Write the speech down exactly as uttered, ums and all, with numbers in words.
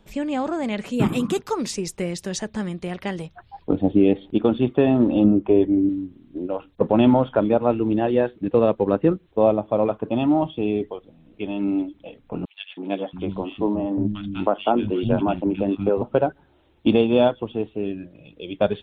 y ahorro de energía. ¿En qué consiste esto exactamente, alcalde? Pues así es. Y consiste en, en que nos proponemos cambiar las luminarias de toda la población. Todas las farolas que tenemos eh, pues tienen eh, pues, luminarias que consumen bastante y además emiten C O dos. Y la idea pues es eh, evitar ese